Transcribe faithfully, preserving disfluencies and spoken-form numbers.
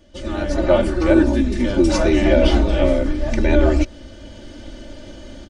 Uh, so God includes the uh, uh, commander in